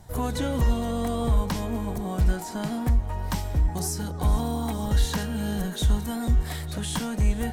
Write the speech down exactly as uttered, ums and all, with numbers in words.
过就和我的疼，我是我是说的，都说你别